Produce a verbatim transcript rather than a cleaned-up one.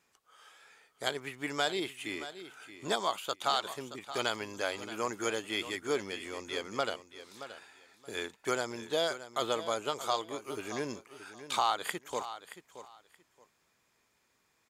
Yani biz bilmeliyiz ki ne varsa tarihin bir döneminde, biz onu göreceğiz ya görmeyeceğiz onu diye bilmem. Ee, döneminde Azerbaycan halkı özünün tarihi tor